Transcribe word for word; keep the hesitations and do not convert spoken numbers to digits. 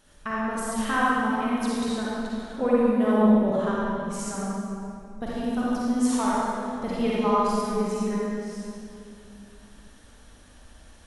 I must have my answer tonight, or you know what will happen, he sung. But he felt in his heart that he had lost through his eagerness.